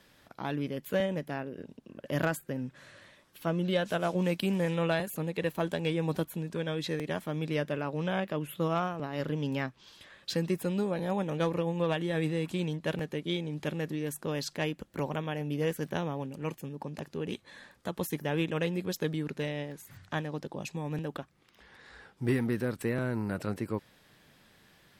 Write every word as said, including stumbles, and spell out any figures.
ahalbidetzen eta errazten. Familia eta lagunekin nola ez, honek ere faltan gehien botatzen dituen horixe dira, familia eta lagunak, auzoa, ba, herrimina. Sentitzen du, baina bueno, gaur egungo baliabideekin, internetekin, internet bidezko Skype programaren bidez eta ba, bueno, lortzen du kontaktu hori. Eta pozik dabil, oraindik beste bi urtez han egoteko asmoa omen dauka. Bien bitartean Atlantiko